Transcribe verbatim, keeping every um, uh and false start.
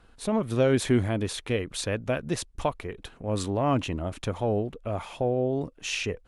Some of those who had escaped said that this pocket was large enough to hold a whole ship.